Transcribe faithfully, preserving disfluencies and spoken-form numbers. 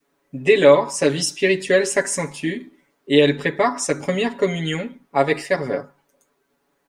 Dès lors, sa vie spirituelle s'accentue et elle prépare sa première communion avec ferveur.